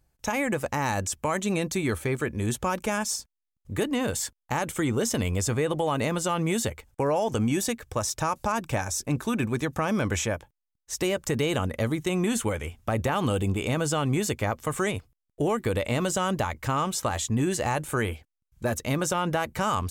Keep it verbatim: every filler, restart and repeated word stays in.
Tired of ads barging into your favorite news podcasts? Good news. Ad-free listening is available on Amazon Music for all the music plus top podcasts included with your Prime membership. Stay up to date on everything newsworthy by downloading the Amazon Music app for free or go to amazon.com slash news ad free. That's amazon.com